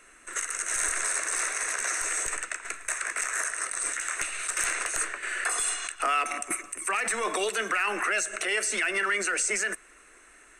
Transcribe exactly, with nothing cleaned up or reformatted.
Uh, fried to a golden brown crisp, K F C onion rings are seasoned